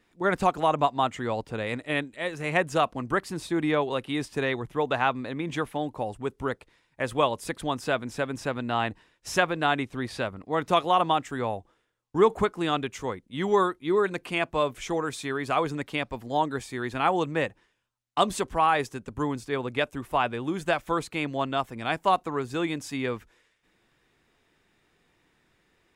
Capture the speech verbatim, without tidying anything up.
We're going to talk a lot about Montreal today. And, and as a heads up, when Brick's in studio like he is today, we're thrilled to have him. It means your phone calls with Brick as well. It's six one seven, seven seven nine, seven nine three seven. We're going to talk a lot of Montreal. Real quickly on Detroit. You were you were in the camp of shorter series. I was in the camp of longer series. And I will admit, I'm surprised that the Bruins were able to get through five. They lose that first game one nothing. And I thought the resiliency of